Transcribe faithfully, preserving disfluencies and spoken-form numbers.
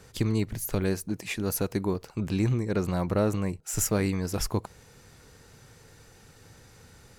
Кем мне и представляется две тысячи двадцатый год. Длинный, разнообразный, со своими заскоками.